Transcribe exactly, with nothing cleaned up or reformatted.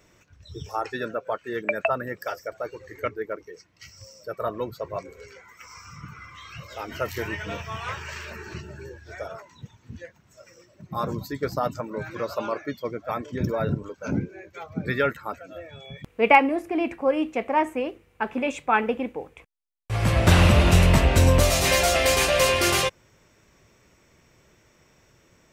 Bharatiya Janata party एक नेता नहीं, एक कार्यकर्ता को टिकट दे करके चतरा लोकसभा में सांसद के रूप में उतारा और उसी के साथ हम लोग पूरा समर्पित होकर काम किए, जो आज हम लोग का रिजल्ट हाथ में। वे टाइम न्यूज़ के लिए इटखोरी चतरा से अखिलेश पांडे की रिपोर्ट।